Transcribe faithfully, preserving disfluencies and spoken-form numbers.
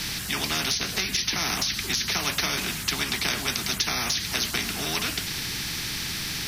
You will notice that each task is colour-coded to indicate whether the task has been ordered,